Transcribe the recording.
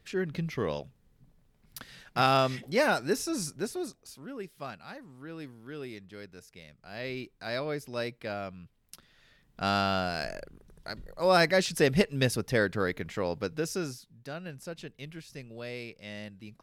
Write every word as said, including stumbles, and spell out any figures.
You're in control. Um, yeah, this is this was really fun. I really really enjoyed this game. I I always like um, uh, I, well, like I should say I'm hit and miss with territory control, but this is done in such an interesting way, and the